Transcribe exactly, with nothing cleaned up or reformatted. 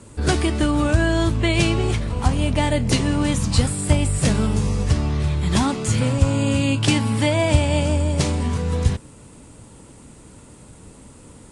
Look at the world, baby. All you gotta do is just say so, and I'll take you there.